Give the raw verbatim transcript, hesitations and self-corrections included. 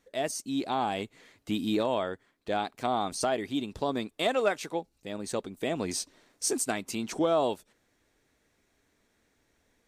S E I D E R dot com. Cider Heating, Plumbing, and Electrical. Families helping families since nineteen twelve.